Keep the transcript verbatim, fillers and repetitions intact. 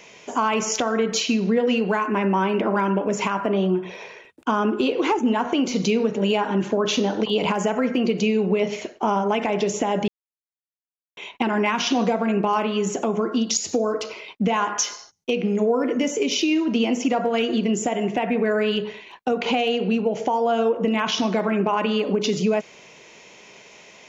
I started to really wrap my mind around what was happening. Um, it has nothing to do with Leah, unfortunately. It has everything to do with, uh, like I just said, the and our national governing bodies over each sport that ignored this issue. The N C double A even said in February, okay, we will follow the national governing body, which is U S